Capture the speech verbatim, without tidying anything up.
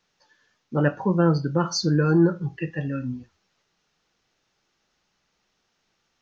Dans la province de Barcelone en Catalogne.